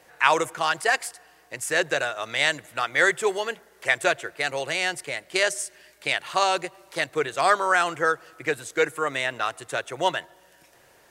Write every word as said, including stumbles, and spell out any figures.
out of context and said that a, a man not married to a woman can't touch her, can't hold hands, can't kiss, can't hug, can't put his arm around her because it's good for a man not to touch a woman.